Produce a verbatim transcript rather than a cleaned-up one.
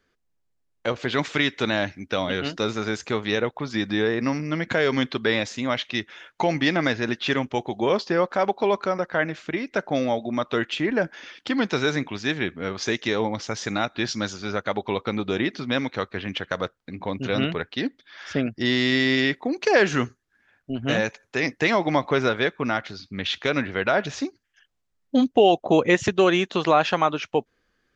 É o feijão frito, né? Então, eu, Uhum. todas as vezes que eu vi era o cozido. E aí não, não me caiu muito bem assim. Eu acho que combina, mas ele tira um pouco o gosto. E eu acabo colocando a carne frita com alguma tortilha, que muitas vezes, inclusive, eu sei que é um assassinato isso, mas às vezes eu acabo colocando Doritos mesmo, que é o que a gente acaba encontrando Uhum. por aqui. Sim. E com queijo. Uhum. É, tem, tem alguma coisa a ver com nachos mexicano de verdade, assim? Um pouco. Esse Doritos lá chamado tipo